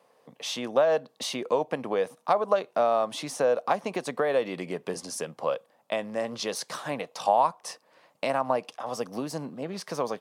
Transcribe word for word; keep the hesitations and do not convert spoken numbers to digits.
she led, she opened with, I would like, um, she said, I think it's a great idea to get business input. And then just kind of talked. And I'm like, I was like losing, maybe it's because I was like